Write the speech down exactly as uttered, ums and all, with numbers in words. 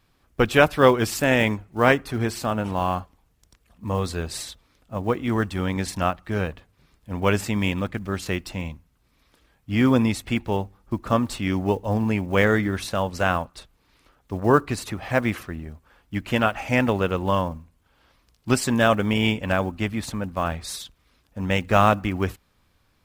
But Jethro is saying right to his son-in-law, Moses, uh, what you are doing is not good. And what does he mean? Look at verse eighteen. You and these people who come to you will only wear yourselves out. The work is too heavy for you. You cannot handle it alone. Listen now to me, and I will give you some advice, and may God be with you.